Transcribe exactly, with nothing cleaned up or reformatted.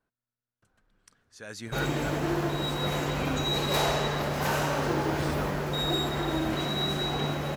So as you heard, we have